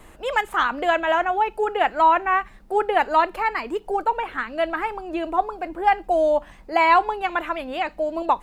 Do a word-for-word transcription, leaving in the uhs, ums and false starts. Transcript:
นี่มันสามเดือนมาแล้วนะเว้ยกูเดือดร้อนนะกูเดือดร้อนแค่ไหนที่กูต้องไปหาเงินมาให้มึงยืมเพราะมึงเป็นเพื่อนกูแล้วมึงยังมาทำอย่างนี้กับกูมึงบอก